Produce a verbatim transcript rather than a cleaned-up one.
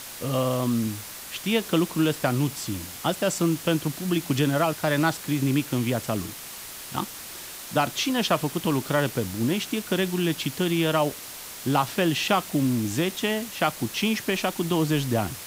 știe că lucrurile astea nu țin. Astea sunt pentru publicul general care n-a scris nimic în viața lui. Da? Dar cine și-a făcut o lucrare pe bune știe că regulile citării erau la fel și acum zece, și acum cincisprezece, și acum douăzeci de ani.